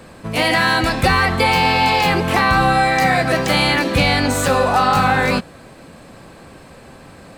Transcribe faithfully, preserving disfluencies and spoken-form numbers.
And I'm a goddamn coward, but then again so are you.